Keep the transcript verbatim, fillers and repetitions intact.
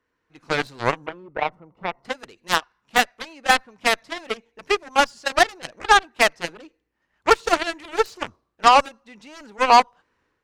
declares the Lord, bring you back from captivity. Now, bring you back from captivity, the people must have said, wait a minute, we're not in captivity. We're still here in Jerusalem. And all the Judeans, we're all